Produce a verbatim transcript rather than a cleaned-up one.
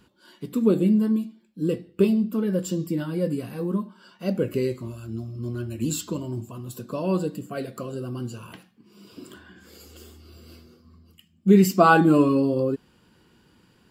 E tu vuoi vendermi le pentole da centinaia di euro? È perché non, non anneriscono, non fanno queste cose, ti fai le cose da mangiare. Vi risparmio